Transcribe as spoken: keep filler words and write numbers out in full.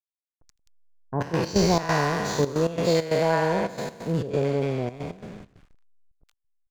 Aquestes arrels podrien degradar-se interiorment.